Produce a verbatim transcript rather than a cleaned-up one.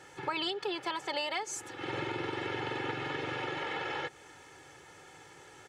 Marlene, can you tell us the latest?